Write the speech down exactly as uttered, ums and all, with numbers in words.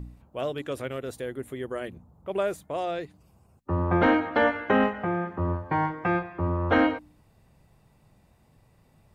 Well, because I noticed they're good for your brain. God bless. Bye.